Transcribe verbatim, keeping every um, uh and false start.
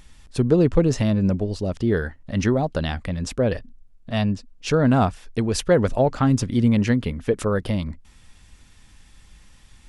So Billy put his hand in the bull's left ear and drew out the napkin and spread it. And, sure enough, it was spread with all kinds of eating and drinking fit for a king.